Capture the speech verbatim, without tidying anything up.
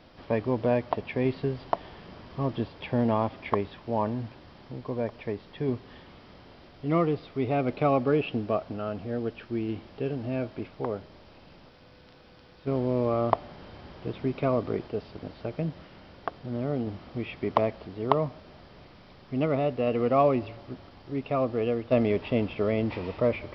if I go back to traces, I'll just turn off trace one and go back to trace two. You notice we have a calibration button on here, which we didn't have before. So we'll uh, just recalibrate this in a second, and there, and we should be back to zero. We never had that. It would always re recalibrate every time you would change the range of the pressure